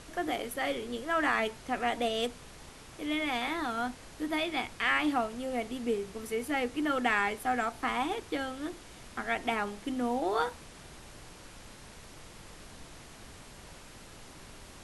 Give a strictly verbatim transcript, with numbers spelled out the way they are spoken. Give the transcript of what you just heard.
có thể xây được những lâu đài thật là đẹp. Cho nên là uh, tôi thấy là ai hầu như là đi biển cũng sẽ xây một cái lâu đài, sau đó phá hết trơn á, hoặc là đào một cái nố á.